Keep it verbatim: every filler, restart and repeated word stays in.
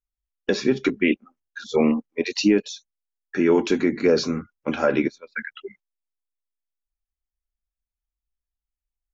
Es wird gebeten, gesungen, meditiert, Peyote gegessen und heiliges Wasser getrunken.